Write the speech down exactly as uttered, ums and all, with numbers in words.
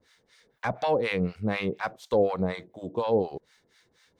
Apple เองใน App Store ใน Google